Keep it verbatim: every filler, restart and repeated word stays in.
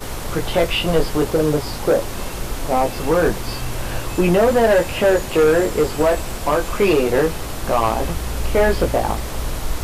Protection is within the script, God's words. We know that our character is what our Creator, God, cares about.